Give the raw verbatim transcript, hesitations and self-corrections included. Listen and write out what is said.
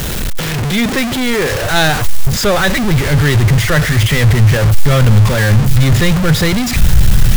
Do you think you... Uh, so I think we agree the Constructors' Championship going to McLaren. Do you think Mercedes